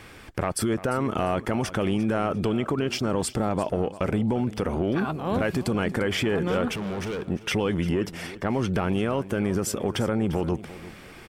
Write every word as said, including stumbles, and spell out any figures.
Pracuje tam a kamoška Linda do nekonečna rozpráva o rybom trhu. Hrajte to najkrajšie, ano. Čo môže človek vidieť. Kamoš Daniel, ten je zase očaraný vodou.